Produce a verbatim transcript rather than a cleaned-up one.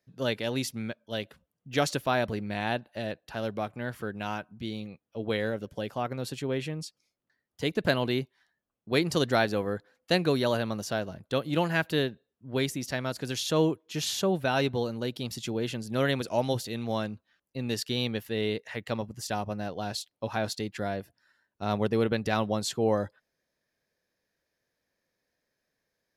like at least like justifiably mad at Tyler Buchner for not being aware of the play clock in those situations, take the penalty, wait until the drive's over, then go yell at him on the sideline. Don't you don't have to waste these timeouts because they're so just so valuable in late game situations. Notre Dame was almost in one in this game if they had come up with the stop on that last Ohio State drive, um, where they would have been down one score.